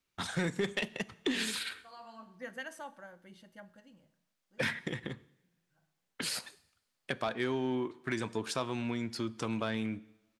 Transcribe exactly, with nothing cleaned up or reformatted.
Falava logo de dedos, era só para, para ir chatear um bocadinho. Epá, eu, por exemplo, eu gostava muito também